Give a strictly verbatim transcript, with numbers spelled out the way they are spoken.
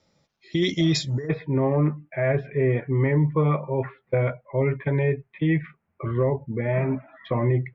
He is best known as a member of the alternative rock band Sonic Youth.